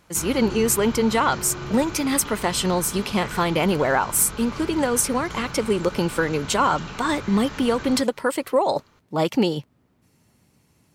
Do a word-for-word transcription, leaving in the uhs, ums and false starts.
You didn't use LinkedIn Jobs. LinkedIn has professionals you can't find anywhere else, including those who aren't actively looking for a new job, but might be open to the perfect role, like me.